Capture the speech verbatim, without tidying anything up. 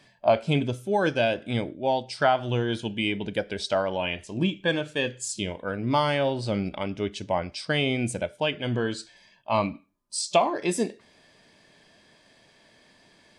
uh, came to the fore that, you know, while travelers will be able to get their Star Alliance Elite benefits, you know, earn miles on, on Deutsche Bahn trains that have flight numbers, um, Star isn't